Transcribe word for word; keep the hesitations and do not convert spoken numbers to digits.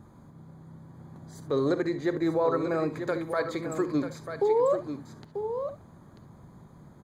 Splibbity jibbity watermelon, Kentucky Fried Chicken, Fruit Loops.